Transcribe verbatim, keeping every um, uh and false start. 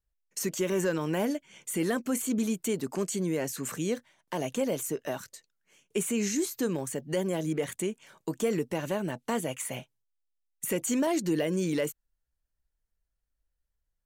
Ce qui résonne en elle, c'est l'impossibilité de continuer à souffrir à laquelle elle se heurte. Et c'est justement cette dernière liberté auquel le pervers n'a pas accès. Cette image de l'annihilation